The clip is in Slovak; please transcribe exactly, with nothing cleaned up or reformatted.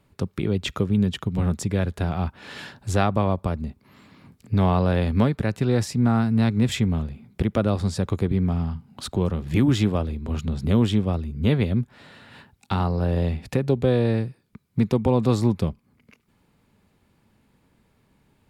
to pivečko, vínečko, možno cigareta a zábava padne. No ale moji priatelia si ma nejak nevšímali. Pripadal som si, ako keby ma skôr využívali, možno zneužívali, neviem, ale v tej dobe mi to bolo dosť ľúto.